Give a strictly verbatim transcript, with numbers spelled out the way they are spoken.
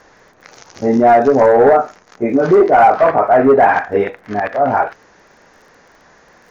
Thì nhờ sư phụ á, thì mới biết là có Phật A Di Đà thiệt, Ngài có thật.